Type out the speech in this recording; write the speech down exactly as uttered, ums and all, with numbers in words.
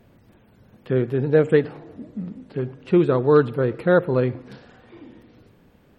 to, to demonstrate, to choose our words very carefully,